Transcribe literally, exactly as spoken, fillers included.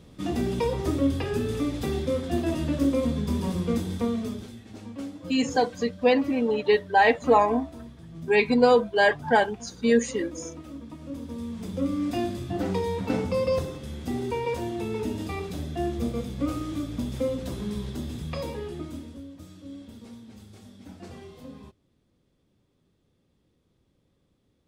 He subsequently needed lifelong, regular blood transfusions.